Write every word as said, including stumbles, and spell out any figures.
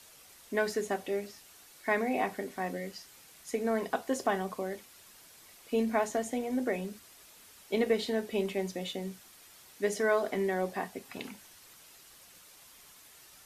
nociceptors, primary afferent fibers, signaling up the spinal cord, pain processing in the brain, inhibition of pain transmission, visceral and neuropathic pain.